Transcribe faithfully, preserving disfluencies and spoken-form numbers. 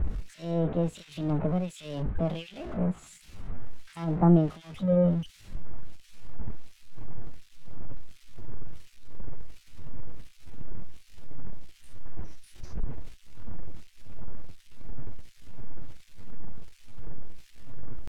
eh, que si al final te parece terrible, pues también como que